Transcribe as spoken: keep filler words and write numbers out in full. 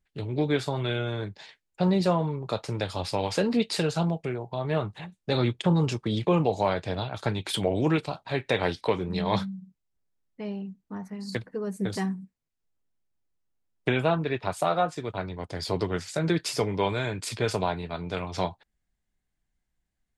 영국에서는 편의점 같은 데 가서 샌드위치를 사 먹으려고 하면 내가 육천 원 주고 이걸 먹어야 되나? 약간 이렇게 좀 억울할 때가 있거든요. 음, 네, 맞아요. 그거 그래서 진짜. 그 사람들이 다 싸가지고 다닌 것 같아요. 저도 그래서 샌드위치 정도는 집에서 많이 만들어서